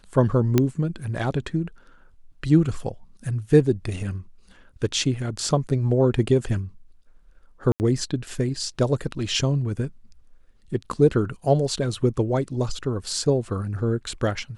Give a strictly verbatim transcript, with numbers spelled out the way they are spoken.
from her movement and attitude, beautiful and vivid to him, that she had something more to give him. Her wasted face delicately shone with it. It glittered almost as with the white luster of silver in her expression.